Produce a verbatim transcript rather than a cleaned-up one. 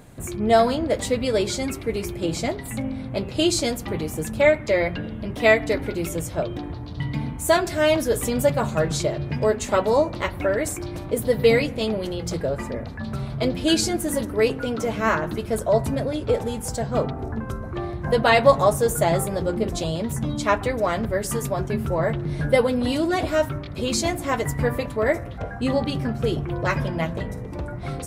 knowing that tribulations produce patience, and patience produces character, and character produces hope. Sometimes what seems like a hardship or trouble at first is the very thing we need to go through. And patience is a great thing to have because ultimately it leads to hope. The Bible also says in the book of James, chapter one, verses one through four, that when you let have patience have its perfect work, you will be complete, lacking nothing.